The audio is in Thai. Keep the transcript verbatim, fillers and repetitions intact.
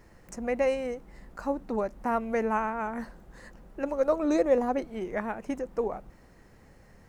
ฉันไม่ได้เข้าตรวจตามเวลาแล้วมันก็ต้องเลื่อนเวลาไปอีกอะค่ะที่จะตรวจ